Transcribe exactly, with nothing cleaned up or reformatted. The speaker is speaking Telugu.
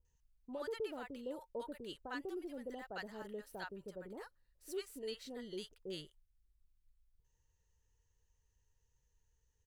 మొదటి వాటిల్లో ఒకటి పంతొమ్మిది వందల పదహారులో స్థాపించబడిన స్విస్ నేషనల్ లీగ్ ఎ.